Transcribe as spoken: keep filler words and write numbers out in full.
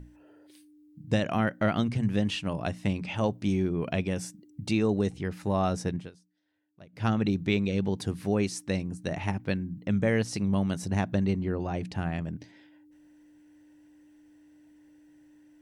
that are, are unconventional, I think, help you, I guess, deal with your flaws, and just like comedy being able to voice things that happened, embarrassing moments that happened in your lifetime. And